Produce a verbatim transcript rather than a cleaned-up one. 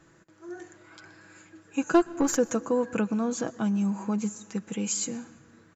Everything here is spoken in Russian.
и как после такого прогноза они уходят в депрессию